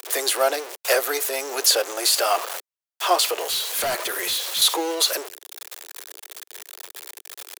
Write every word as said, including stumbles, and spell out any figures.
things running, everything would suddenly stop. Hospitals, factories, schools, and